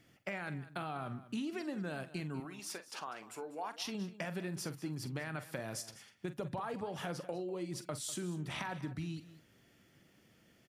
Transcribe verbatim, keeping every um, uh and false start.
And um, even in the in recent times, we're watching evidence of things manifest that the Bible has always assumed had to be